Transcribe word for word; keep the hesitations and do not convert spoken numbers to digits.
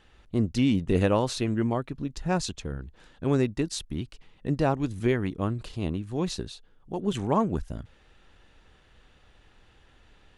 Indeed, they had all seemed remarkably taciturn, and when they did speak, endowed with very uncanny voices. What was wrong with them?